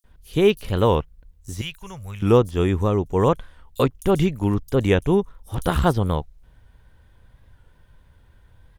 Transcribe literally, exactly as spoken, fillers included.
সেই খেলত যিকোনো মূল্যত জয়ী হোৱাৰ ওপৰত অত্যধিক গুৰুত্ব দিয়াটো হতাশাজনক।